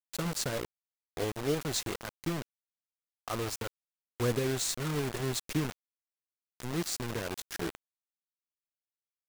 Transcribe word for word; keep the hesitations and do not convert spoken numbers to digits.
Some say all the waters here have tuna. Others that where there is snow there is tuna. And this no doubt is true.